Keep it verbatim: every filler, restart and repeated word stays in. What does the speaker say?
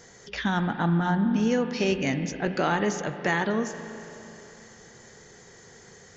become among neo-pagans a goddess of battles